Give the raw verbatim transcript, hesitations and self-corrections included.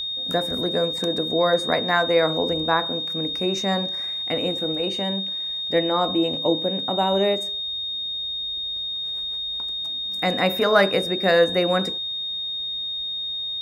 definitely going through a divorce. Right now they are holding back on communication and information. They're not being open about it. And I feel like it's because they want to